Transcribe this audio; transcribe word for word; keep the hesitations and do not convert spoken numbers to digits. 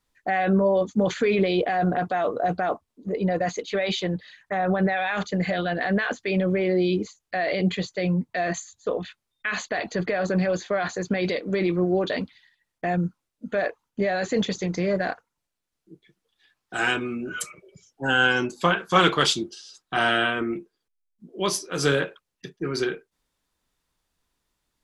um, more more freely um, about about you know their situation uh, when they're out in the hill, and, and that's been a really uh, interesting uh, sort of aspect of Girls on Hills for us. Has made it really rewarding. Um, but yeah, that's interesting to hear that. Um, and fi final question: um, what's as a if there was a